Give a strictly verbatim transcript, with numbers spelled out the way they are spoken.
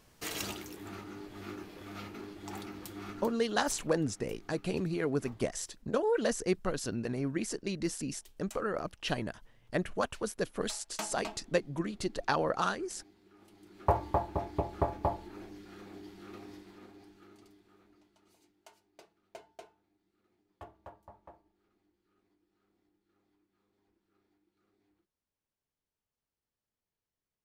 Only last Wednesday, I came here with a guest, no less a person than a recently deceased Emperor of China. And what was the first sight that greeted our eyes?